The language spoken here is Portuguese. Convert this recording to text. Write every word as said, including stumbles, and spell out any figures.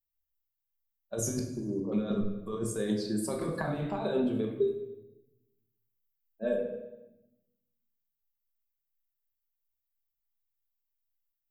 Assisti quando eu era adolescente. Só que eu acabei parando de ver. Porque, é,